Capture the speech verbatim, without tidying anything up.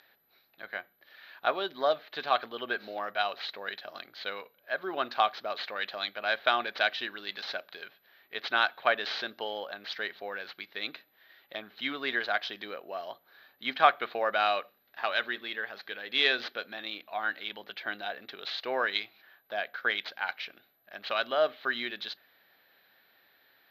Okay. I would love to talk a little bit more about storytelling. So, everyone talks about storytelling, but I've found it's actually really deceptive. It's not quite as simple and straightforward as we think, and few leaders actually do it well. You've talked before about how every leader has good ideas, but many aren't able to turn that into a story that creates action. And so, I'd love for you to just